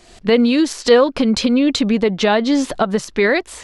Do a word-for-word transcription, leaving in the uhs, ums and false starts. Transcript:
Then you still continue to be the judges of the spirits?